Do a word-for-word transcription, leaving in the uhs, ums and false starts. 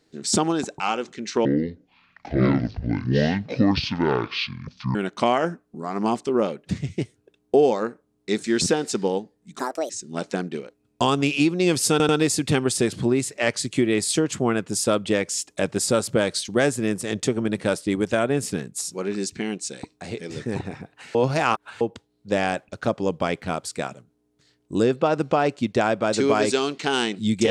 If someone is out of control, call the police. One course of action. If you're in a car, run them off the road. Or if you're sensible, you call the police and let them do it. On the evening of Sunday, September sixth, police executed a search warrant at the subject's at the suspect's residence and took him into custody without incidents. What did his parents say? I well, I hope that a couple of bike cops got him. Live by the bike, you die by the Two bike. Two of his own kind. You get